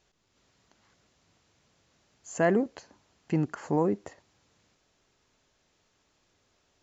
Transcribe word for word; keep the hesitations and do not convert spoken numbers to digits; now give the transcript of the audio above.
салют пинк флойд